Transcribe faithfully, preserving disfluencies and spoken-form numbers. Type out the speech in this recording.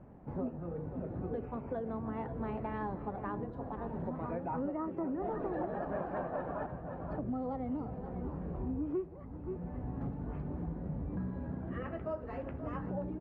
Được con phơi nó mai mai đào còn đào biết chụp bao nhiêu chụp mà đào ừ đào chuẩn nữa chụp mơ qua đấy nữa à cái con đấy đá